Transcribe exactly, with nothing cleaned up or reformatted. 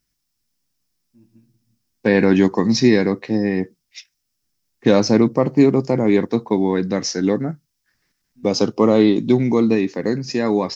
pero yo considero que, que va a ser un partido no tan abierto como en Barcelona. Va a ser por ahí de un gol de diferencia o